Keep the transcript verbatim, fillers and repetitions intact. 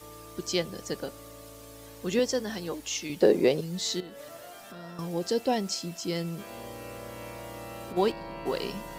不见了。这个我觉得真的很有趣的原因是，嗯、呃，我这段期间我以为